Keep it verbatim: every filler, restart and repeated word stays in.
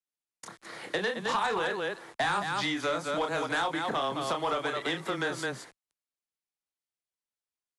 And then Pilate asked Jesus what has now become somewhat of an infamous